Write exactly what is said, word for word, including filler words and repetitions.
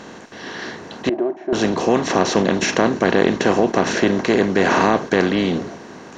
Die deutsche Synchronfassung entstand bei der Interopa Film GmbH, Berlin.